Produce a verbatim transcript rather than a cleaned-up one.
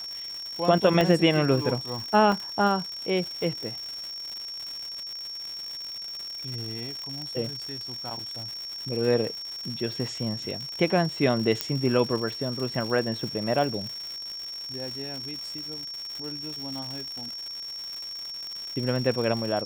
¿Cuántos meses tiene un lustro? Ah, ah, eh, este. ¿Qué? ¿Cómo sabes sí. eso, causa? Brother, yo sé ciencia. ¿Qué canción de Cyndi Lauper versión Russian Red en su primer álbum? Yeah, yeah, read Silver World just wanna headphone. Simplemente porque era muy largo.